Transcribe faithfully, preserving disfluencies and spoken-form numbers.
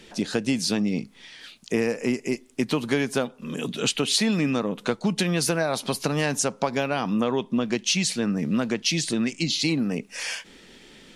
и ходить за ней. И, и, и тут говорится, что сильный народ, как утренняя заря, распространяется по горам. Народ многочисленный, многочисленный и сильный.